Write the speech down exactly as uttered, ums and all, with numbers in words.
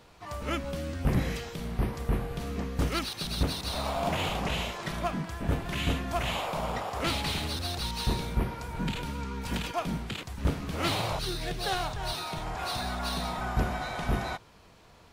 됐다!